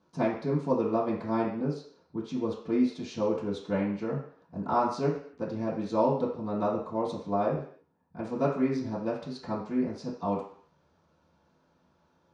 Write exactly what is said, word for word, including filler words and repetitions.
thanked him for the loving kindness which he was pleased to show to a stranger, and answered that he had resolved upon another course of life, and for that reason had left his country and set out